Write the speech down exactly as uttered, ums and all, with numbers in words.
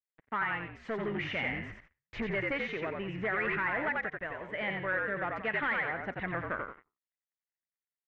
find solutions to this issue of these very high electric bills, and we're, they're about to get higher on September first.